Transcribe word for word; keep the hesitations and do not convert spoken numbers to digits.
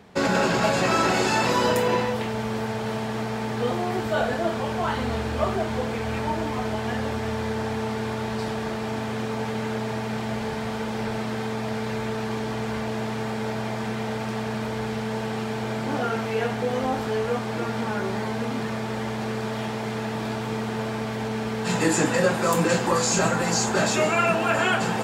It's an N F L Network Saturday special. No matter what happens,